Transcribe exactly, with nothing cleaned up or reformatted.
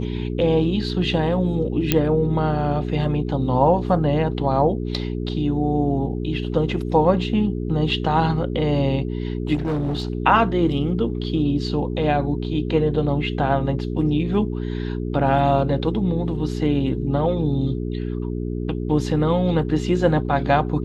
É, isso já é, um, já é uma ferramenta nova, né, atual, que o estudante pode, né, estar, é, digamos, aderindo, que isso é algo que, querendo ou não, está, né, disponível para, né, todo mundo. Você não, você não, né, precisa, né, pagar por